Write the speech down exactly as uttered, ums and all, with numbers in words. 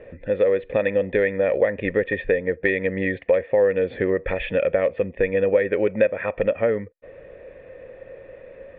as I was planning on doing that wanky British thing of being amused by foreigners who were passionate about something in a way that would never happen at home.